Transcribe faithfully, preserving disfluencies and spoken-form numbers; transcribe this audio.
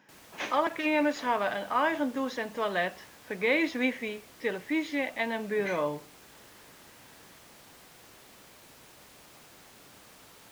Alle keamers hawwe in eigen dûs en toilet, fergees wifi, telefyzje en in buro.